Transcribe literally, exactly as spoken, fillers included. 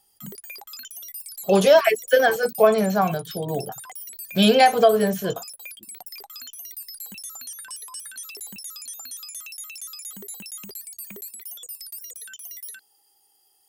我觉得还是真的是观念上的出入啦。你应该不知道这件事吧？